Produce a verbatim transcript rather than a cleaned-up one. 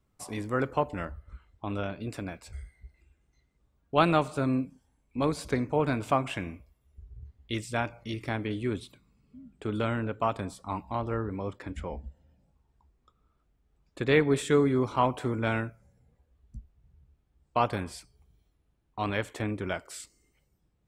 is very popular on the internet. One of the most important functions is that it can be used to learn the buttons on other remote control. Today we show you how to learn buttons on the F ten Deluxe.